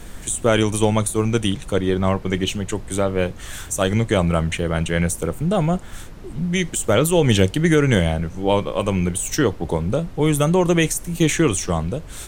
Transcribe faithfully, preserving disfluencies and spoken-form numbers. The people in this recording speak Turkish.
süper yıldız olmak zorunda değil. Kariyerini Avrupa'da geçirmek çok güzel ve saygınlık uyandıran bir şey bence Enes tarafında ama büyük bir süper yıldız olmayacak gibi görünüyor yani. Bu adamın da bir suçu yok bu konuda. O yüzden de orada bir eksiklik yaşıyoruz şu anda.